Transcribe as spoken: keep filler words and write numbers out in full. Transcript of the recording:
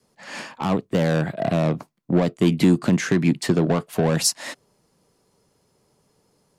out there, uh, what they do contribute to the workforce.